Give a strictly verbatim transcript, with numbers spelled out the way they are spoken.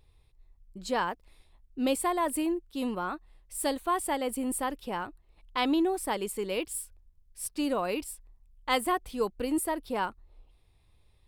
ज्यात मेसालाझिन किंवा सल्फासॅलाझिनसारख्या amino सॅलिसिलेट्स, steroids, azathioprine सारख्या